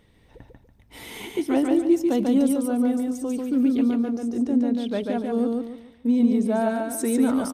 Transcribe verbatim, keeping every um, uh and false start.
Ich weiß nicht, wie es bei dir ist, aber mir ist es so, ich fühle mich immer, wenn das Internet schwächer wird, wie in dieser Szene aus